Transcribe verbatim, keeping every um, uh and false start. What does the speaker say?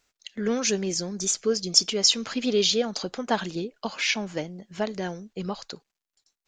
Longes-Maisons dispose d'une situation privilégiée entre Pontarlier, Orchamps-Veynes, Val-d'Aon et Morteau.